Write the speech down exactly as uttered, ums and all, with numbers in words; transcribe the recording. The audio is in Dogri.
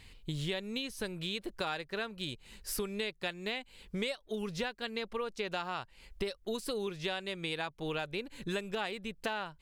यन्नी संगीत कार्यक्रम गी सुनने कन्नै में ऊर्जा कन्नै भरोचे दा हा ते उस ऊर्जा ने मेरा पूरा दिन लंघाई दित्ता।